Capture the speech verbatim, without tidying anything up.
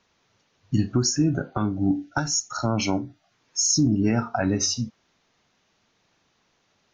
Il possède un goût astringent similaire à l'acide.